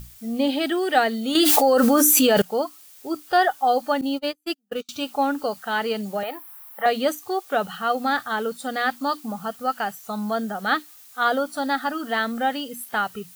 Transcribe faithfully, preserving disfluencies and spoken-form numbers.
नेहरू र ली कोर्बुसियरको उत्तर औपनिवेशिक दृष्टिकोणको कार्यान्वयन र यसको प्रभावमा आलोचनात्मक महत्त्वका सम्बन्धमा आलोचनाहरू राम्ररी स्थापित